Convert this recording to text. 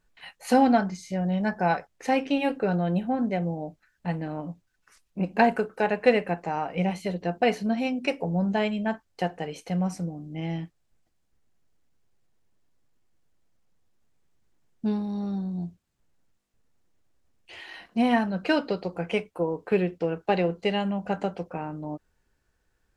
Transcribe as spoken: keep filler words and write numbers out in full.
そうなんですよね。なんか最近よくあの日本でもあの外国から来る方いらっしゃると、やっぱりその辺結構問題になっちゃったりしてますもんね。うーん。ね、あの京都とか結構来ると、やっぱりお寺の方とか、あの